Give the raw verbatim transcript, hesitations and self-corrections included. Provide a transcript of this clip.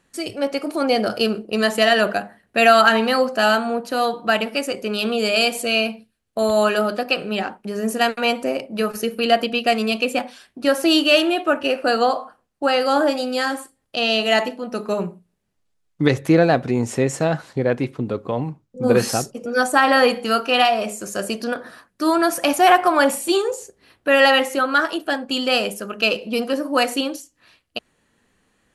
Sí, me estoy confundiendo y, y me hacía la loca. Pero a mí me gustaban mucho varios que se, tenían mi D S o los otros que, mira, yo sinceramente, yo sí fui la típica niña que decía, yo soy gamer porque juego juegos de niñas eh, gratis punto com. Vestir a la princesa gratis punto com, dress Uf, up. y tú no sabes lo adictivo que era eso. O sea, si tú no, tú no, eso era como el Sims, pero la versión más infantil de eso, porque yo incluso jugué Sims